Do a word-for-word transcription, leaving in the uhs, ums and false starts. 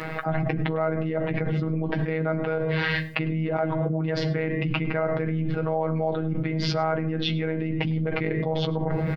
architetturale di applicazioni multitenant, che di alcuni aspetti che caratterizzano il modo di pensare e di agire dei team che possono